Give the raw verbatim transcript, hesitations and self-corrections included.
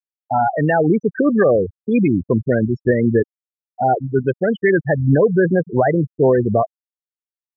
Uh, and now Lisa Kudrow, Phoebe from Friends, is saying that uh, the, the Friends creators had no business writing stories about